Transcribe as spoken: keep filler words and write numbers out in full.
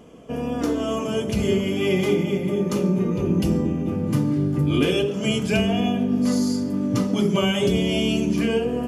Let me dance with my angel.